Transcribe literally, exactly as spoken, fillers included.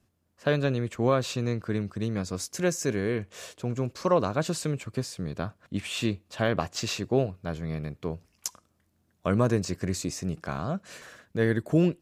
사연자님이 좋아하시는 그림 그리면서 스트레스를 종종 풀어 나가셨으면 좋겠습니다. 입시 잘 마치시고 나중에는 또 얼마든지 그릴 수 있으니까. 네, 그리고